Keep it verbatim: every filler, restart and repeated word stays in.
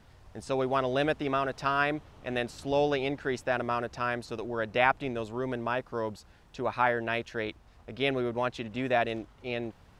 And so we want to limit the amount of time and then slowly increase that amount of time so that we're adapting those rumen microbes to a higher nitrate. Again, we would want you to do that in, in